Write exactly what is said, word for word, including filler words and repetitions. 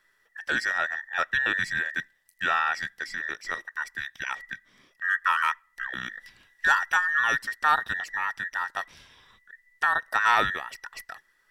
Että isähän läpi meni sieltä. Ja sitten sinne selkeästi kielti. Ja tämä on itse asiassa tarkennus. Mä otin täältä tarkkaa ylös tästä.